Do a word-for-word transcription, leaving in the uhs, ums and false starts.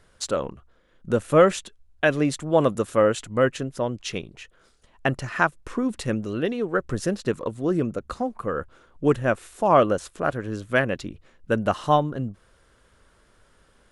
Stone, the first, at least one of the first, merchants on 'Change, and to have proved him the lineal representative of William the Conqueror would have far less flattered his vanity than the hum and